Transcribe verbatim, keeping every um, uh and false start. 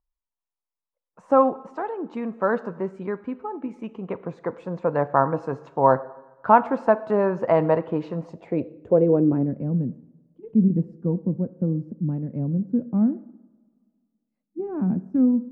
So, starting June first of this year, people in B C can get prescriptions from their pharmacist for contraceptives and medications to treat twenty-one minor ailments. Can you give me the scope of what those minor ailments are? Yeah, so